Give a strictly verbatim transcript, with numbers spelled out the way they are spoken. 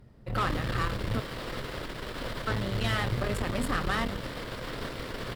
ก่อนนะคะตอนนี้เนี่ยบริษัทไม่สามารถ